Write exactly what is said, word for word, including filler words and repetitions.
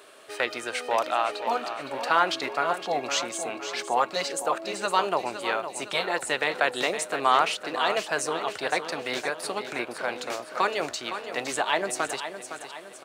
Fällt diese Sportart. Und in Bhutan steht man auf Bogenschießen. Sportlich ist auch diese Wanderung hier. Sie gilt als der weltweit längste Marsch, den eine Person auf direktem Wege zurücklegen könnte. Konjunktiv, denn diese einundzwanzig